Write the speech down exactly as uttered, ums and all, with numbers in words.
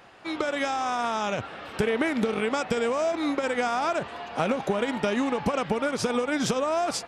Bombergar, tremendo remate de Bombergar a los cuarenta y uno para poner San Lorenzo dos.